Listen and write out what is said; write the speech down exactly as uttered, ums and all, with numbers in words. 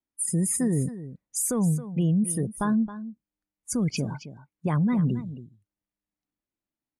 词四送林子方，作者杨万里。